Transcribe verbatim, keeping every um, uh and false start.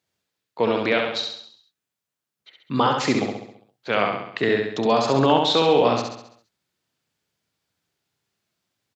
colombianos, máximo. O sea, que tú vas a un Oxxo, vas